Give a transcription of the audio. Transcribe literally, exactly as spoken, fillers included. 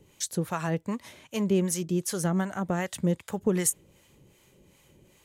zu verhalten, indem sie die Zusammenarbeit mit Populisten